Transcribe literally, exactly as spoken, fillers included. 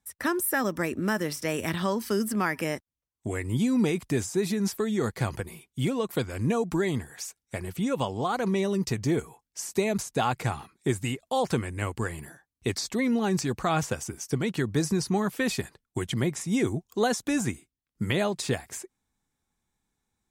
Come celebrate Mother's Day at Whole Foods Market. When you make decisions for your company, you look for the no-brainers. And if you have a lot of mailing to do, Stamps dot com is the ultimate no-brainer. It streamlines your processes to make your business more efficient, which makes you less busy. Mail checks,